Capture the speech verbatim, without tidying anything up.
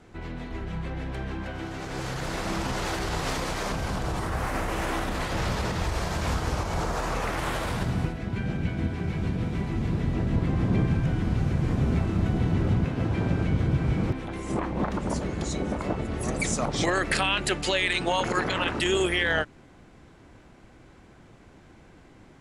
We're contemplating what we're gonna do here.